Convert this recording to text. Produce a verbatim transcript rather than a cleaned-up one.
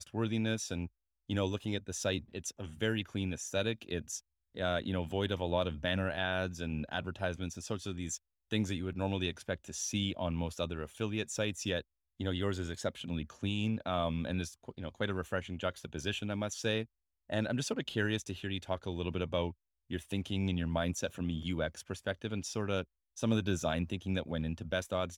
trustworthiness and, you know, looking at the site, it's a very clean aesthetic. It's, uh, you know, void of a lot of banner ads and advertisements and sorts of these things that you would normally expect to see on most other affiliate sites. Yet, you know, yours is exceptionally clean, um, and is, you know, quite a refreshing juxtaposition, I must say. And I'm just sort of curious to hear you talk a little bit about your thinking and your mindset from a U X perspective and sort of some of the design thinking that went into Best Odds